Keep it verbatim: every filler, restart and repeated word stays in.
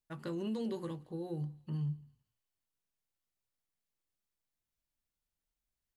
약간 운동도 그렇고, 음.